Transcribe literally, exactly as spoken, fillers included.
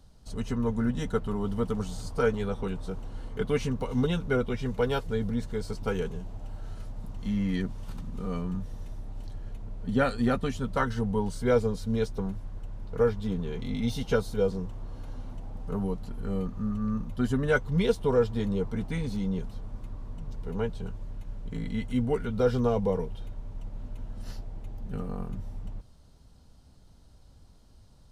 Очень много людей, которые вот в этом же состоянии находятся. Это очень, мне, например, это очень понятное и близкое состояние. И э, я, я точно так же был связан с местом рождения. И, и сейчас связан. Вот. То есть у меня к месту рождения претензий нет. Понимаете? И, и, и более, даже наоборот.